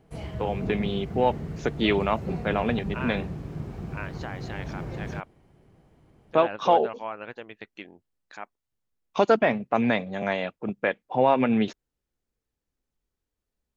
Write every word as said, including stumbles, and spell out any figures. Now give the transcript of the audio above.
ตัวมันจะมีพวกสกิลเนาะผมเคยลองเล่นอยู่นิดอ่านึงอ่าใช่ใช่ครับใช่ครับแต่แล้วเขาแต่ละตัวตัวละครแล้วก็จะมีสกินครับเขาจะแบ่งตำแหน่งยังไงอะคุณเป็ดเพราะว่ามันมี